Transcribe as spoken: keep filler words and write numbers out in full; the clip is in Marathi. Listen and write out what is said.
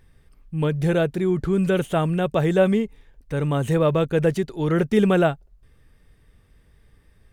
मध्यरात्री उठून जर सामना पाहिला मी, तर माझे बाबा कदाचित ओरडतील मला.